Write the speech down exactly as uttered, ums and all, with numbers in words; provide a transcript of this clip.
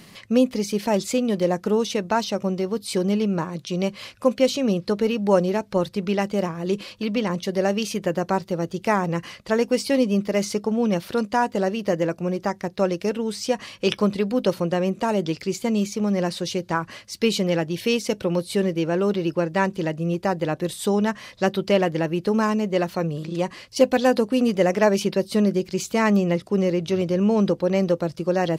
Mentre si fa il segno della croce, bacia con devozione l'immagine, compiacimento per i buoni rapporti bilaterali, il bilancio della visita da parte vaticana. Tra le questioni di interesse comune affrontate, la vita della comunità cattolica in Russia e il contributo fondamentale del cristianesimo nella società, specie nella difesa e promozione dei valori riguardanti la dignità della persona, la tutela della vita umana e della famiglia. Si è parlato quindi della grave situazione dei cristiani in alcune regioni del mondo, ponendo particolare